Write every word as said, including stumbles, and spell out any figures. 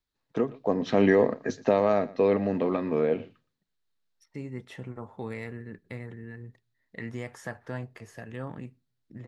Creo que cuando salió estaba todo el mundo hablando de él. Sí, de hecho lo jugué el, el, el día exacto en que salió y